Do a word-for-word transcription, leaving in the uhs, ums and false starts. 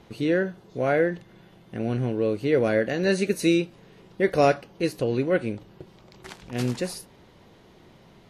here wired and one whole row here wired, and as you can see, your clock is totally working. And just